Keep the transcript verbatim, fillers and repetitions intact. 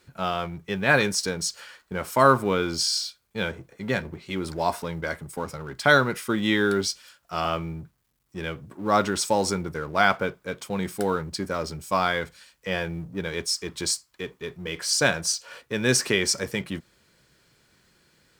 Um, in that instance, you know, Favre was, you know, again, he was waffling back and forth on retirement for years. Um, you know, Rodgers falls into their lap at, at twenty-four in two thousand five. And, you know, it's, it just, it, it makes sense. In this case, I think you've